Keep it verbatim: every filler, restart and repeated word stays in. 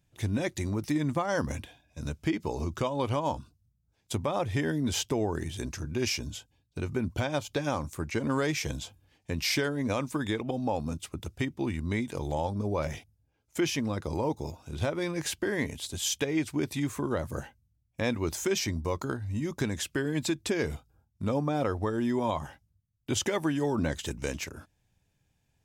connecting with the environment and the people who call it home. It's about hearing the stories and traditions that have been passed down for generations and sharing unforgettable moments with the people you meet along the way. Fishing like a local is having an experience that stays with you forever. And with Fishing Booker, you can experience it too, no matter where you are. Discover your next adventure.